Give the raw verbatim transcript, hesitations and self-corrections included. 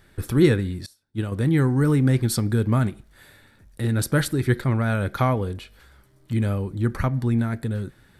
or three of these, you know, then you're really making some good money. And especially if you're coming right out of college, you know, you're probably not going to